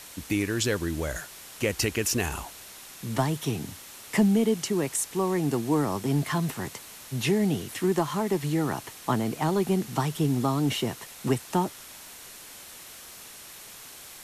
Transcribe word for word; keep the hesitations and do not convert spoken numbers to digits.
Theaters everywhere. Get tickets now. Viking, committed to exploring the world in comfort. Journey through the heart of Europe on an elegant Viking longship with thought